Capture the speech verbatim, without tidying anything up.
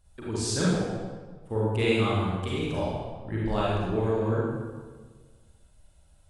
"It was simple, for Gaon Gaethal," replied the warlord.